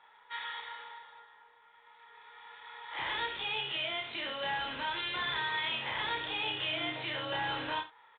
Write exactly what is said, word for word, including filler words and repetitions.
I can't get you out my mind. I can't get you out my